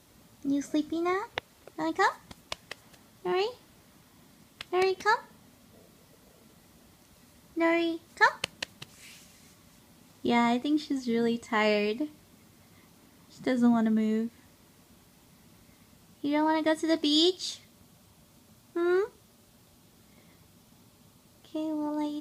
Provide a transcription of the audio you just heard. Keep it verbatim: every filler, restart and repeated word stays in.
You sleepy now? Wanna come? Nori? Nori, come? Nori, come? Yeah, I think she's really tired. She doesn't want to move. You don't want to go to the beach? Hmm? Okay, we'll let you